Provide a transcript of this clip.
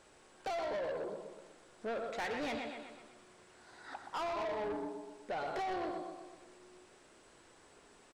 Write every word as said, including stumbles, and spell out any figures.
Go. Look, try it again. Oh, the go.